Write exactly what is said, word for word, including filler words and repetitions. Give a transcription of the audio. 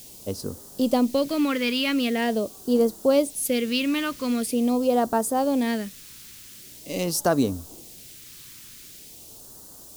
Eso. Y tampoco mordería mi helado y después servírmelo como si no hubiera pasado nada. Está bien.